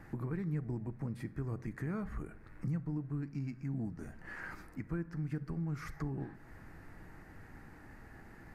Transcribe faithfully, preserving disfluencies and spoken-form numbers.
Говоря, не было бы Понтия Пилата и Каиафы, не было бы и Иуды. И поэтому я думаю, что